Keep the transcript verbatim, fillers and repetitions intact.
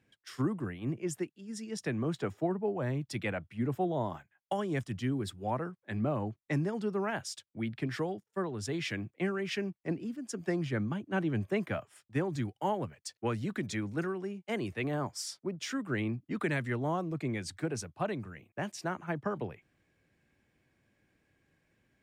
TruGreen is the easiest and most affordable way to get a beautiful lawn. All you have to do is water and mow, and they'll do the rest. Weed control, fertilization, aeration, and even some things you might not even think of. They'll do all of it, while you can do literally anything else. With TruGreen, you can have your lawn looking as good as a putting green. That's not hyperbole.